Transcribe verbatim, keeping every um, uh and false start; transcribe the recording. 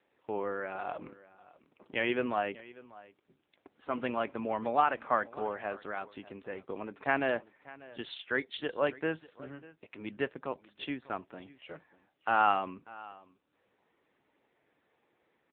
or um, you know, even like something like the more melodic hardcore has routes you can take. But when it's kind of just straight shit like this, mm-hmm. it can be difficult to choose something. Sure. Um,